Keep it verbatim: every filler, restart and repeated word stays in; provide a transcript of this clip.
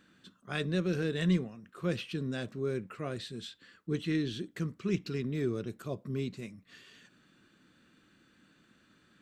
I had never heard anyone question that word crisis, which is completely new at a COP meeting.